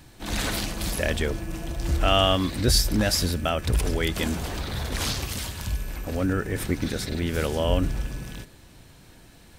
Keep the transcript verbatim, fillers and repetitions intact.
Dad joke. Um, this nest is about to awaken. I wonder if we can just leave it alone.